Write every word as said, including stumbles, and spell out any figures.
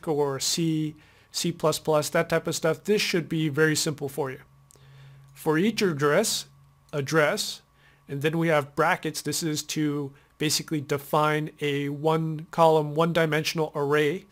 or C, C plus plus, that type of stuff, this should be very simple for you. For each address, address, and then we have brackets. This is to basically define a one column, one dimensional array